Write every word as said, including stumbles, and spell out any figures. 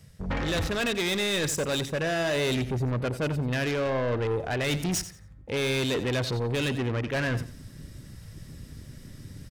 La semana que viene se realizará el vigésimo tercer seminario de A L A I T I S, eh, de la Asociación Latinoamericana